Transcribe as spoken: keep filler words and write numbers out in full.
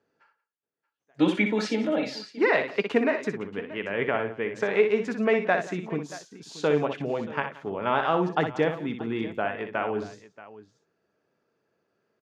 those people seem nice. Yeah, it connected with me, you know, kind of thing. So it, it just made that sequence so much more impactful. And I, I was, I definitely believe that it, that was